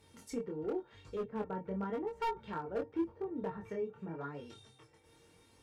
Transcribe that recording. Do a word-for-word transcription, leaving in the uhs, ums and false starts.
සිදු වූ ඒකාබද්ධ මරණ සංඛ්‍යාව තිස් තුන් දහස ඉක්මවයි.